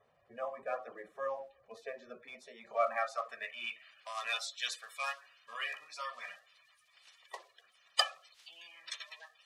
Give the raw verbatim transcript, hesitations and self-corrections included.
You know, we got the referral. We'll send you the pizza. You go out and have something to eat on us just for fun. Maria, who's our winner?